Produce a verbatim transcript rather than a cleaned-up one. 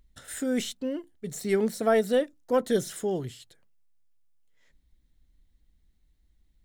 Fürchten bzw. Gottesfurcht.